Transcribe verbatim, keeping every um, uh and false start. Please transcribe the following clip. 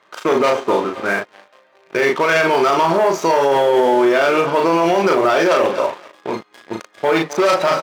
クソ雑草ですね。で、これもう生放送をやるほどのもんでもないだろうと。こいつは